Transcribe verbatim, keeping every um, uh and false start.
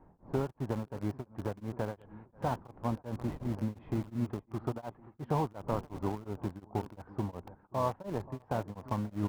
ször, tizenöt egész öt méteres, száz hatvan centis vízmélységű nyitott tuszodát és a hozzátartozó öltöző komplexumot. A fejlesztés száznyolcvan millió